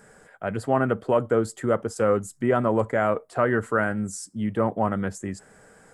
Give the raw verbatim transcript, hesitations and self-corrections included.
I just wanted to plug those two episodes. Be on the lookout. Tell your friends. You don't want to miss these.